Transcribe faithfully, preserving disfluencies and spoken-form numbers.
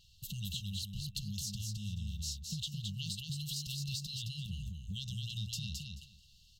Furniture is built to withstand storms, which will the rest of stainless steel, weather-ready teak.